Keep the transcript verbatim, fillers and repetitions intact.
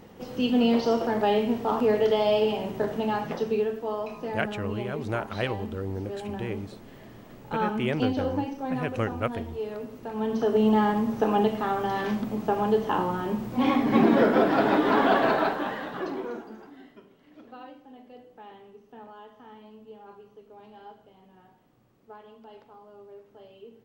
Stephen Angelo for inviting us all here today and for putting on such a beautiful ceremony. Naturally, I was not idle during the next few days. But at the end of them, nice I had learned nothing. Like you, someone to lean on, someone to count on, and someone to tell on. You've always been a good friend. We spent a lot of time, you know, obviously growing up and uh, riding bikes all over the place.